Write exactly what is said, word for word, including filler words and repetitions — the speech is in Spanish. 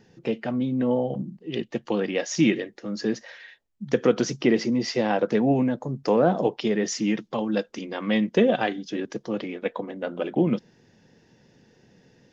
qué camino eh, te podrías ir. Entonces, de pronto si quieres iniciar de una con toda o quieres ir paulatinamente, ahí yo ya te podría ir recomendando algunos.